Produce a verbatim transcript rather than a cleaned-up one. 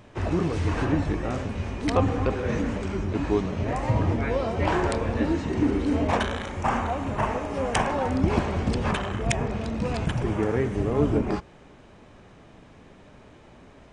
Kurwa, che crazy, ah. Stop, stop. The phone. Tiga ribu,